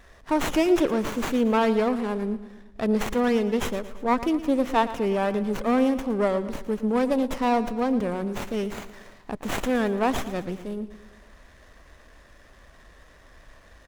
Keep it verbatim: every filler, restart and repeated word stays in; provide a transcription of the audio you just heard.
How strange it was to see Mar Yohanan, a Nestorian bishop, walking through the factory yard in his oriental robes with more than a child's wonder on his face at the stir and rush of everything.